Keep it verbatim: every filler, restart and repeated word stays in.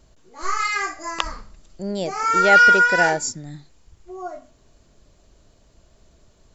нет я прекрасна